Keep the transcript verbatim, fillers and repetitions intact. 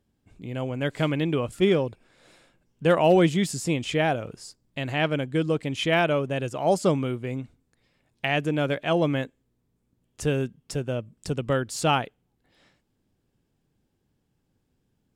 You know, when they're coming into a field, they're always used to seeing shadows, and having a good-looking shadow that is also moving adds another element to to the to the bird's sight.